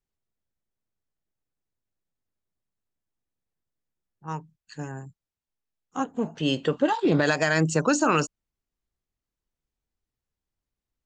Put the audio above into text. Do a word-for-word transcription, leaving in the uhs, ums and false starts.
Ok, ho capito, però è una bella garanzia, questa non lo